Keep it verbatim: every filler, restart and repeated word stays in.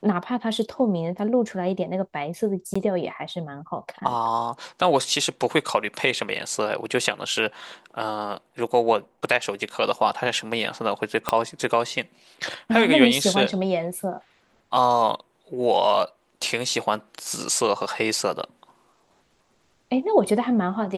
哪怕它是透明的，它露出来一点那个白色的基调也还是蛮好看的。啊，但我其实不会考虑配什么颜色，我就想的是，呃，如果我不带手机壳的话，它是什么颜色的，我会最高兴最高兴。还有啊，一个那你原因是，喜欢什么颜色？啊、我挺喜欢紫色和黑色的。哎，那我觉得还蛮好的，